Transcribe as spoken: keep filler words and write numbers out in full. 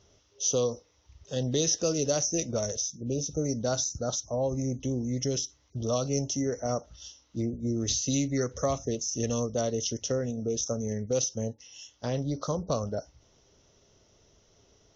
So, and basically that's it, guys. Basically that's that's all you do. You just log into your app, you you receive your profits, you know, that it's returning based on your investment, and you compound that.